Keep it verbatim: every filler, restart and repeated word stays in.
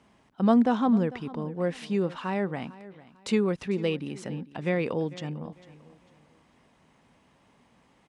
Among the humbler people were a few of higher rank, two or three ladies and a very old general.